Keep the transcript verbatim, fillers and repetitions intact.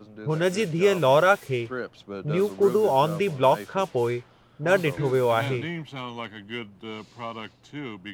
हुन जी धीअ लॉरा खे new Kudu on the block खां पोइ न ॾिठो वियो आहे।